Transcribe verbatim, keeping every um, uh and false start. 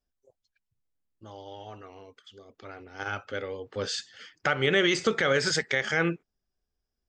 No, no, pues no, para nada, pero pues también he visto que a veces se quejan